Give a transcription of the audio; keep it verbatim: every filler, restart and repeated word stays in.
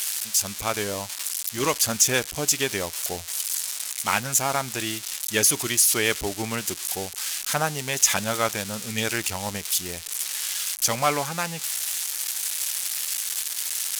전파되어 유럽 전체에 퍼지게 되었고 많은 사람들이 예수 그리스도의 복음을 듣고 하나님의 자녀가 되는 은혜를 경험했기에 정말로 하나님